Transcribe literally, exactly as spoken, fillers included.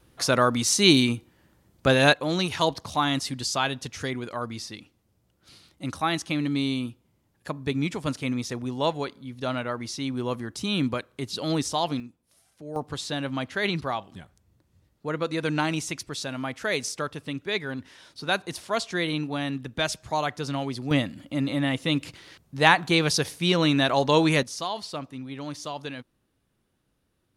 at R B C, but that only helped clients who decided to trade with R B C. And clients came to me, a couple big mutual funds came to me and said, we love what you've done at R B C, we love your team, but it's only solving four percent of my trading problem. Yeah. What about the other ninety-six percent of my trades? Start to think bigger. And so that it's frustrating when the best product doesn't always win. And and I think that gave us a feeling that although we had solved something, we'd only solved it in a